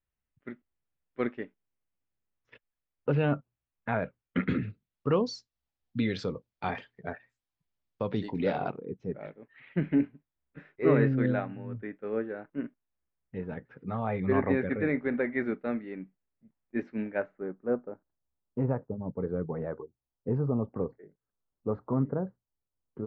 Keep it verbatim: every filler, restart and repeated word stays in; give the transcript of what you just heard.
¿Por, por qué? O sea, a ver, pros, vivir solo. A ver, a ver, papi Sí, culiar, claro, etcétera. claro. No, eso y la Eh, moto y todo ya. exacto. No, hay uno Pero tienes rompe que tener en récord. cuenta que eso también es un gasto de plata. Exacto, no, por eso ahí voy, ahí voy. Esos son los pros. Ok, Los sí. contras.